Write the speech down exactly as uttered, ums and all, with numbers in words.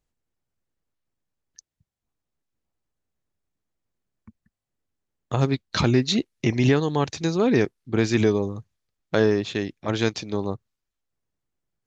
Abi kaleci Emiliano Martinez var ya, Brezilyalı olan. Ay, şey Arjantinli olan.